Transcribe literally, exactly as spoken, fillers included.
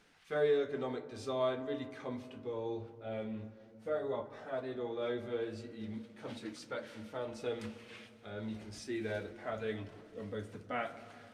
Very ergonomic design, really comfortable, um, very well padded all over as you come to expect from Phantom. Um, you can see there the padding on both the back